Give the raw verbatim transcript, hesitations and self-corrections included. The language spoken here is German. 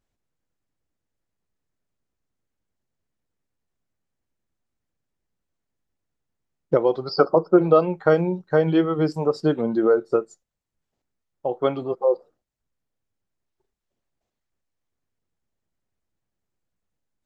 Ja, aber du bist ja trotzdem dann kein, kein Lebewesen, das Leben in die Welt setzt. Auch wenn du das hast.